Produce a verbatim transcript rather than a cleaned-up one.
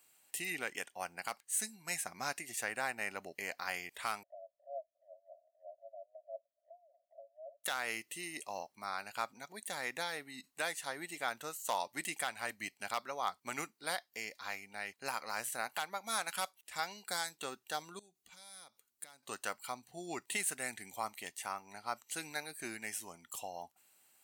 ที่ละเอียดอ่อนนะครับซึ่งไม่สามารถที่จะใช้ได้ในระบบ เอ ไอ ทางวิจัยที่ออกมานะครับนักวิจัยได้ได้ใช้วิธีการทดสอบวิธีการไฮบริดนะครับระหว่างมนุษย์และ เอ ไอ ในหลากหลายสถานการณ์มากๆนะครับทั้งการจดจำรูปภาพการตรวจจับคำพูดที่แสดงถึงความเกลียดชังนะครับซึ่งนั่นก็คือในส่วนของ